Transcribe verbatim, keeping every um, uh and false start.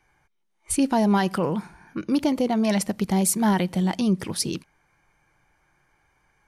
Siva ja Michael, miten teidän mielestä pitäisi määritellä inklusiivisuus?